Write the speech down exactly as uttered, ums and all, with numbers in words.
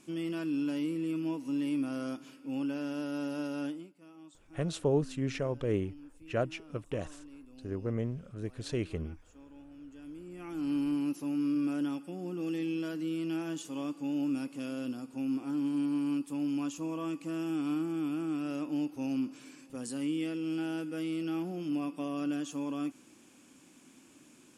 Henceforth you shall be judge of death to the women of the Kasichin. ثم نقول للذين أشركوا مكانكم أنتم وشركاؤكم فزيلنا بينهم وقال شركاؤكم